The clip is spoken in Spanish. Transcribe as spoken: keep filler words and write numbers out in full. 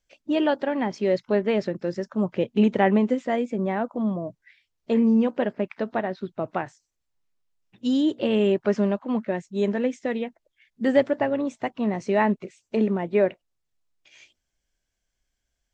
y el otro nació después de eso. Entonces, como que literalmente está diseñado como el niño perfecto para sus papás. Y eh, pues uno como que va siguiendo la historia desde el protagonista que nació antes, el mayor.